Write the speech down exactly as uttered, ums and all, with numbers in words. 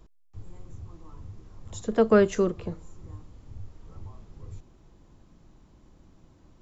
что такое чурки